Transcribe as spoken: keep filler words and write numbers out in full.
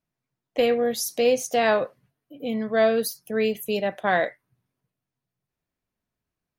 They were spaced out in rows three feet apart.